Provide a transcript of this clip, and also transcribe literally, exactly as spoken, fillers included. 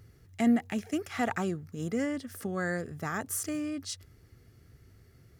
And I think had I waited for that stage,